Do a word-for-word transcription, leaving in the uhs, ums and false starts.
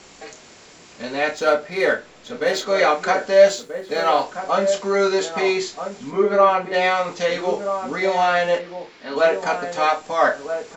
and that's up here. So basically I'll cut this, then I'll unscrew this piece, move it on down the table, realign it, and let it cut the top part.